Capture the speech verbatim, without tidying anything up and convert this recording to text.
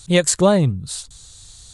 he exclaims.